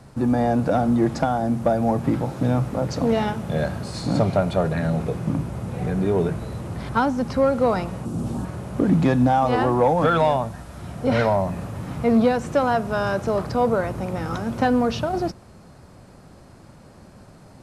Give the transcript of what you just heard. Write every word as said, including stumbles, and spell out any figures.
demand on your time by more people, you know, that's all. Yeah. Yeah, it's yeah. sometimes hard to handle, but you gotta deal with it. How's the tour going? Pretty good now yeah. that we're rolling. Very long. Yeah. Very long. And you still have uh, till October, I think now, huh? Ten more shows or something?